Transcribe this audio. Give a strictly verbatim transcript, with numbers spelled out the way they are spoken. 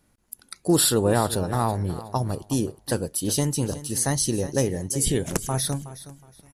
故事围绕着纳奥米·奥美蒂这个极先进的第三系列类人机器人发生。